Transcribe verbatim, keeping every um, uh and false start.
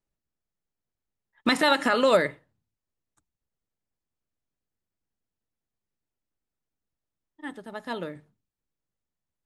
Mas tava calor? Ah, então tava calor.